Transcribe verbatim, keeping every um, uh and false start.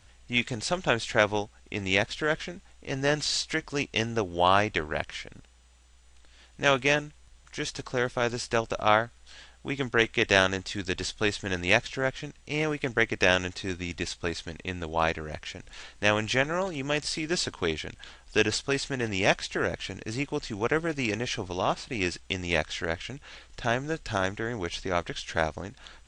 You can sometimes travel in the x direction and then strictly in the y direction. Now again, just to clarify this delta r, we can break it down into the displacement in the x direction, and we can break it down into the displacement in the y direction. Now in general, you might see this equation. The displacement in the x direction is equal to whatever the initial velocity is in the x direction, times the time during which the object's traveling,